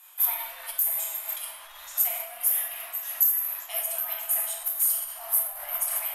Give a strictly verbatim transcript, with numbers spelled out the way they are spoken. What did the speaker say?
Signing in section fourteen. Second one is only as defining section sixteen of law as defining